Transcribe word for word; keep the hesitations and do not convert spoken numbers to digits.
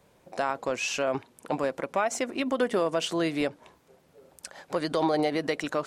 також боєприпасів, і будуть важливі повідомлення від декількох